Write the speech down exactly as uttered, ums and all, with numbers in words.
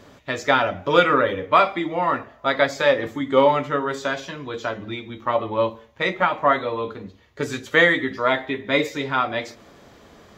has got obliterated. But be warned, like I said, if we go into a recession, which I believe we probably will, PayPal probably go a little, because it's very directed. Basically how it makes